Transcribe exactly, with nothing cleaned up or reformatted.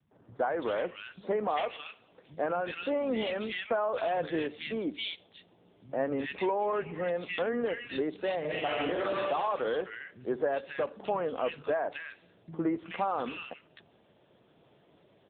Cyrus came up, and on seeing him fell at his feet, and implored him earnestly, saying, "My little daughter is at the point of death. Please come